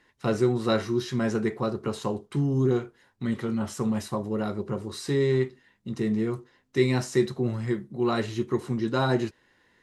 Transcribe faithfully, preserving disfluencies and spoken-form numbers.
fazer uns ajustes mais adequados para sua altura, uma inclinação mais favorável para você, entendeu? Tem assento com regulagem de profundidade.